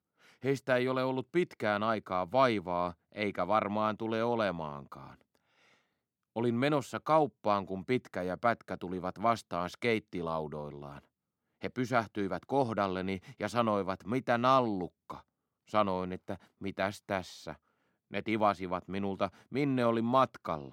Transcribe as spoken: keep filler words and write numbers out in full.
Heistä ei ole ollut pitkään aikaa vaivaa, eikä varmaan tule olemaankaan. Olin menossa kauppaan, kun Pitkä ja Pätkä tulivat vastaan skeittilaudoillaan. He pysähtyivät kohdalleni ja sanoivat, mitä nallukka. Sanoin, että mitäs tässä. Ne tivasivat minulta, minne olin matkalla.